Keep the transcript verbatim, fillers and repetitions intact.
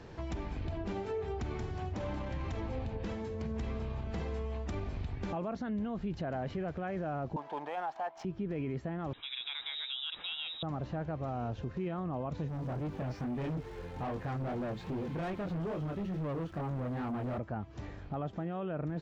El Barça no fitxarà, així de clar i de contundent ha estat Txiki Begiristain el a marxar cap a Sofia, on el Barça és un partit transcendent al camp del Levski. Rijkaard són dos mateixos jugadors que van guanyar a Mallorca. A l'Espanyol, Ernest